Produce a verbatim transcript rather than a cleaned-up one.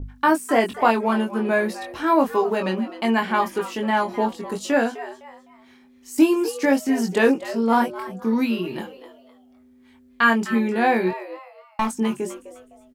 As said by one of the most powerful women in the House of Chanel Haute Couture, seamstresses don't like green. And who knows, ask Nick is